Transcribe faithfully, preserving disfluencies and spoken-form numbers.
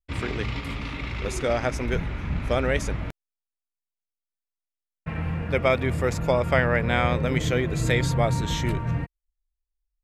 freely. Let's go have some good fun racing. They're about to do first qualifying right now. Let me show you the safe spots to shoot.